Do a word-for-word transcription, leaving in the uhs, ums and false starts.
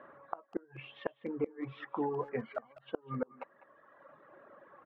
Upper secondary school is also located.